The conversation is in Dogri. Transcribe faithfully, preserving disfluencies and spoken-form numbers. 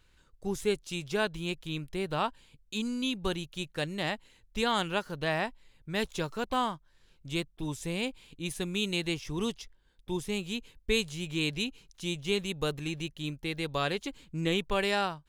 कुसै चीजा दियें कीमतें दा इन्नी बरीकी कन्नै ध्यान रखदा ऐ, में चकत आं जे तुसें इस म्हीने दे शुरू च तुसें गी भेजी गेदी चीजें दी बदली दी कीमतें दे बारे च नेईं पढ़ेआ।